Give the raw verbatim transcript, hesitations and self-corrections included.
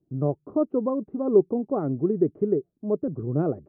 ନଖ ଚୋବାଉଥିବା ଲୋକଙ୍କ ଆଙ୍ଗୁଳି ଦେଖିଲେ ମୋତେ ଘୃଣା ଲାଗେ।